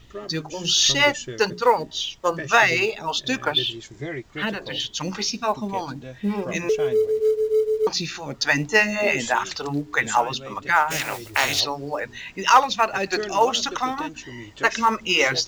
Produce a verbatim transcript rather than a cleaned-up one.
natuurlijk ontzettend trots, want wij als Tukkers hadden dus het Songfestival gewonnen. En voor Twente en de Achterhoek en alles bij elkaar en ook IJssel en alles wat uit het oosten kwam, dat kwam eerst.